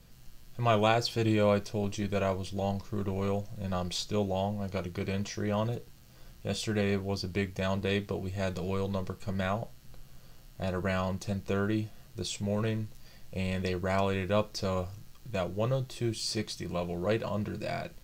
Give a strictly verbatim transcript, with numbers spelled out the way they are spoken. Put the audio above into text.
In my last video I told you that I was long crude oil, and I'm still long. I got a good entry on it. Yesterday it was a big down day, but we had the oil number come out at around ten thirty this morning, and they rallied it up to that one oh two sixty level, right under that.